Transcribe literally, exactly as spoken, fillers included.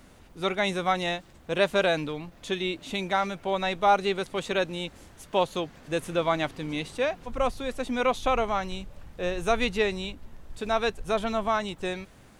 zorganizowanie referendum, czyli sięgamy po najbardziej bezpośredni sposób decydowania w tym mieście. Po prostu jesteśmy rozczarowani, zawiedzieni, czy nawet zażenowani tym,